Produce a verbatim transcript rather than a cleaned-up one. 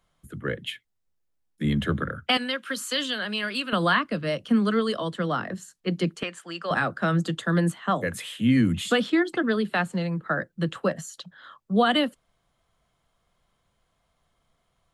the bridge, the interpreter. And their precision, I mean, or even a lack of it, can literally alter lives. It dictates legal outcomes, determines health. That's huge. But here's the really fascinating part, the twist. What if